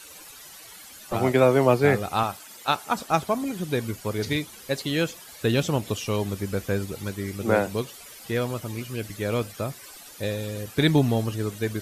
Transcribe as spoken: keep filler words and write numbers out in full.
Θα πούμε και τα δύο μαζί. Αλλά, α, α, ας, ας πάμε λίγο στο Day Before, γιατί έτσι κι αλλιώς τελειώσαμε από το show με την Bethesda, με, τη, με το ναι. Xbox και είπαμε θα μιλήσουμε για επικαιρότητα. Ε, πριν μπούμε όμως για το Day